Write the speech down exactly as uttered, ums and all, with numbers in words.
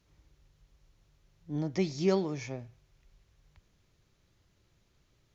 надоел уже